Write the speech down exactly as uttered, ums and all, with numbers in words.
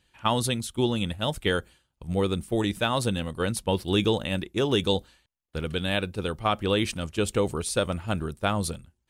housing, schooling, and health care of more than forty thousand immigrants, both legal and illegal, that have been added to their population of just over seven hundred thousand.